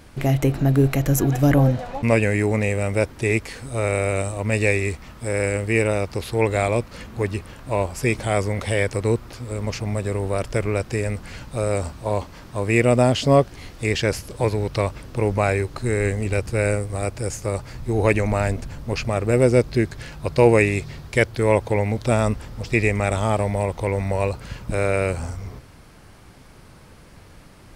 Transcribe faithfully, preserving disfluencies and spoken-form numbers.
Gelték meg őket az udvaron. Nagyon jó néven vették a megyei vérellátó szolgálat, hogy a székházunk helyet adott Mosonmagyaróvár területén a, a véradásnak, és ezt azóta próbáljuk, illetve hát ezt a jó hagyományt most már bevezettük. A tavalyi kettő alkalom után most idén már három alkalommal